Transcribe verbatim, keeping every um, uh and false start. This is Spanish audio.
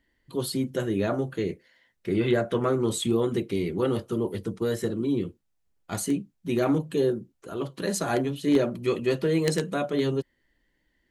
cositas, digamos, que, que ellos ya toman noción de que, bueno, esto, no, esto puede ser mío. Así, digamos que a los tres años, sí, ya- yo, yo estoy en esa etapa y es donde